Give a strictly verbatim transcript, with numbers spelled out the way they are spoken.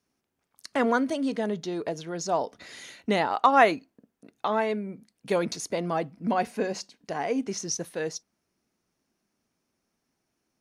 and one thing you're going to do as a result. Now, I I'm going to spend my my first day. This is the first